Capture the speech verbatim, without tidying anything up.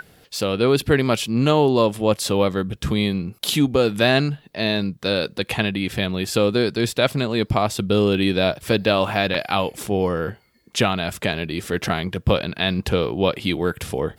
So there was pretty much no love whatsoever between Cuba then and the, the Kennedy family. So there, there's definitely a possibility that Fidel had it out for John F. Kennedy for trying to put an end to what he worked for.